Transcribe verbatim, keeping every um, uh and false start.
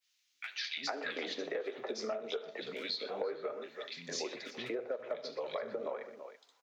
Anschließend errichtete man das Gebiet mit Häusern in modifizierter Plattenbauweise neu.